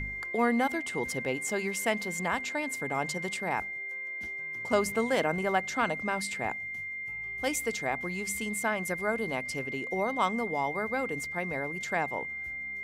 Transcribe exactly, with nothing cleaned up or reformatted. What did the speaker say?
or another tooltip eight so your scent is not transferred onto the trap. Close the lid on the electronic mouse trap. Place the trap where you've seen signs of rodent activity or along the wall where rodents primarily travel.